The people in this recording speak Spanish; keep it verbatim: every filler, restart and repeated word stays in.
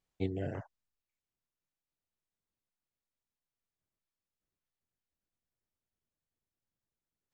Y nada.